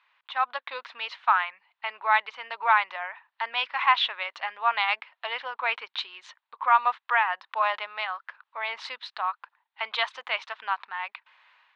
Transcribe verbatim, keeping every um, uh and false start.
Chop the cooked meat fine and grind it in the grinder, and make a hash of it and one egg, a little grated cheese, a crumb of bread boiled in milk or in soup stock, and just a taste of nutmeg.